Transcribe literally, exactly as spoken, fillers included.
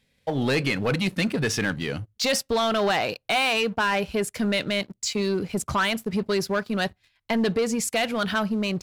Ligon, what did you think of this interview? Just blown away. A, by his commitment to his clients, the people he's working with, and the busy schedule and how he maintains